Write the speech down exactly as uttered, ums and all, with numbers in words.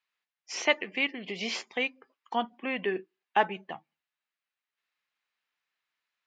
Cette ville du district compte plus de habitants.